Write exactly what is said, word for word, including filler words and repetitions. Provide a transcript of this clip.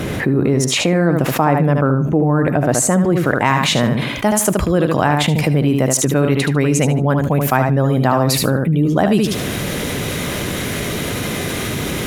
who is chair of the five-member board of Assembly for Action. That's the political action committee that's devoted to raising one point five million dollars for new levy.